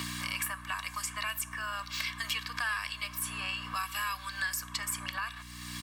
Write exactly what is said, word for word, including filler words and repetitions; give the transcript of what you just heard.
exemplare. Considerați că, în virtutea inepției, va avea un succes similar?